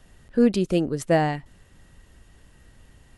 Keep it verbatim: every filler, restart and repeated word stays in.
Who do you think was there?